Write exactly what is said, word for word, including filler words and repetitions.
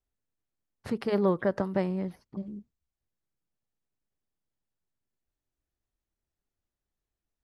Fiquei louca também, assim.